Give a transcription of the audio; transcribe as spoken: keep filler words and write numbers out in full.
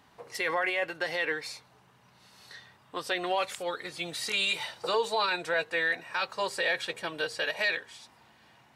See, I've already added the headers. One thing to watch for is you can see those lines right there and how close they actually come to a set of headers.